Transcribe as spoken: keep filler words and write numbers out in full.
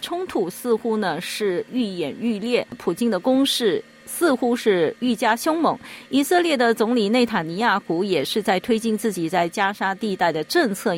冲突似乎呢是愈演愈烈，普京的攻势似乎是愈加凶猛。以色列的总理内塔尼亚胡也是在推进自己在加沙地带的政策，